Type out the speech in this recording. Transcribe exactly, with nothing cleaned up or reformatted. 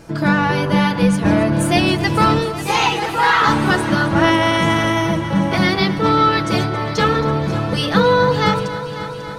Cry that is heard, save the Bronx, save the Bronx. Across the land, an important jump, we all have to